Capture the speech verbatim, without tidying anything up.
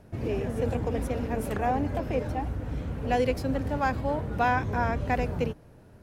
Eh, centros comerciales han cerrado en esta fecha. La Dirección del Trabajo va a caracterizar